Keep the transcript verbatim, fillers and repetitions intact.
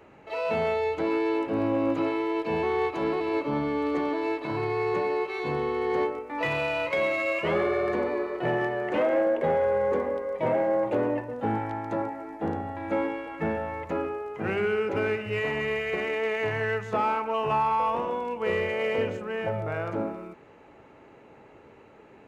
I will always remember